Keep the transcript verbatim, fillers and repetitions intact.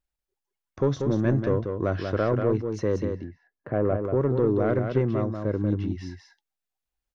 Post momento la ŝraŭboj cedis, kaj la pordo larĝe malfermiĝis.